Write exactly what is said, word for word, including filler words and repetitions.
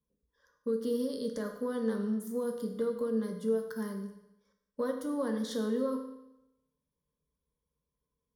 Wiki hii itakuwa na mvua kidogo na jua kali. Watu wanashauriwa